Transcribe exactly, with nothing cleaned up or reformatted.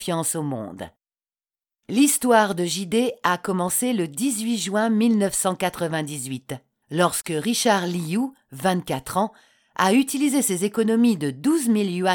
confiance au monde. L'histoire de J D a commencé le dix-huit juin mille neuf cent quatre-vingt-dix-huit, lorsque Richard Liu, vingt-quatre ans, a utilisé ses économies de douze mille yuans